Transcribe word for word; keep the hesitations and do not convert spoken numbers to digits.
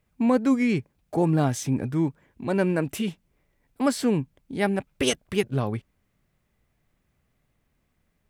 ꯃꯗꯨꯒꯤ ꯀꯣꯝꯂꯥꯁꯤꯡ ꯑꯗꯨ ꯃꯅꯝ ꯅꯝꯊꯤ ꯑꯃꯁꯨꯡ ꯌꯥꯝꯅ ꯄꯦꯠ-ꯄꯦꯠ ꯂꯥꯎꯏ꯫